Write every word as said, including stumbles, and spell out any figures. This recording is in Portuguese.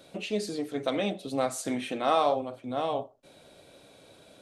Não tinha esses enfrentamentos na semifinal, na final?